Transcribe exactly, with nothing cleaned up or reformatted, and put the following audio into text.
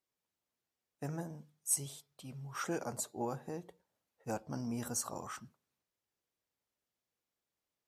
Wenn man sich die Muschel ans Ohr hält, hört man Meeresrauschen.